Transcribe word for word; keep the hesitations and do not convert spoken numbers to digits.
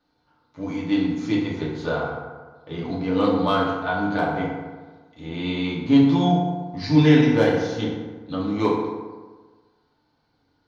pour aider nous fêter fête ça et ou bien rendre hommage à Mikadin. Et gen tout journée livre haïtien dans New York.